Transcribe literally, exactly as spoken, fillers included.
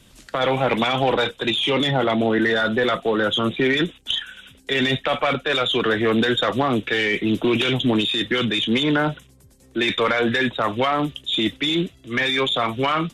paros armados o restricciones a la movilidad de la población civil en esta parte de la subregión del San Juan, que incluye los municipios de Ismina, Litoral del San Juan, Sipí, Medio San Juan,